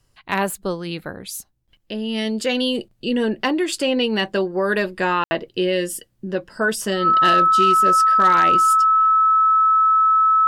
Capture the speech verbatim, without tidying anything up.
as believers. And Janie, you know, understanding that the Word of God is the person of Jesus Christ